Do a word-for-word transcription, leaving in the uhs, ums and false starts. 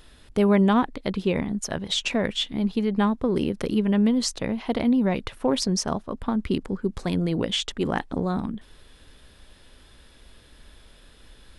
They were not adherents of his church, and he did not believe that even a minister had any right to force himself upon people who plainly wished to be let alone.